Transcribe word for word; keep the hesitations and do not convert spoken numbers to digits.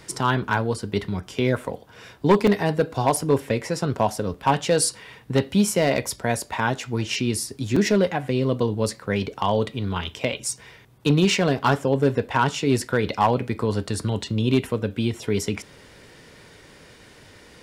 This time I was a bit more careful. Looking at the possible fixes and possible patches, the P C I Express patch, which is usually available, was grayed out in my case. Initially, I thought that the patch is grayed out because it is not needed for the B three sixty.